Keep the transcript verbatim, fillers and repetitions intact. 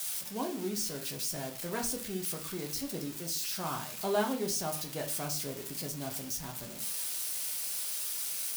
One researcher said, the recipe for creativity is try. Allow yourself to get frustrated because nothing's happening.